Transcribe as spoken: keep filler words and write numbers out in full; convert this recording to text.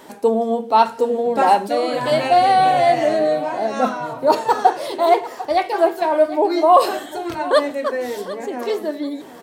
Partons, partons, partons, la mer est belle. Il n'y a qu'à faire le mouvement. Oui, partons, la mer est belle. Voilà. C'est triste de vie.